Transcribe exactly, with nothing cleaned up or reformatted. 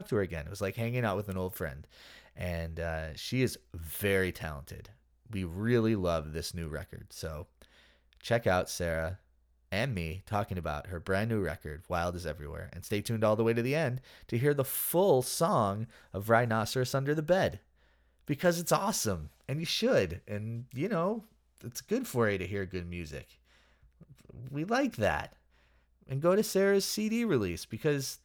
to her again. It was like hanging out with an old friend. And uh, she is very talented. We really love this new record. So check out Sarah and me talking about her brand new record, Wild is Everywhere. And stay tuned all the way to the end to hear the full song of Rhinoceros Under the Bed. Because it's awesome. And you should. And, you know, it's good for you to hear good music. We like that. And go to Sarah's C D release because